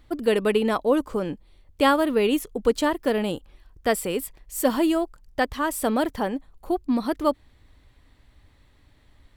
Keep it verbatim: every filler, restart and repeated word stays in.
गडबडीनं ओळखून त्यावर वेळीच उपचार करणे तसेच सहयोग तथा समर्थन खूप महत्त्व